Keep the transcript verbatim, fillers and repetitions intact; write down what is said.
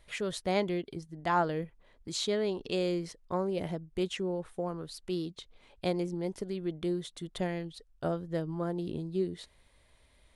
actual standard is the dollar. The shilling is only a habitual form of speech and is mentally reduced to terms of the money in use.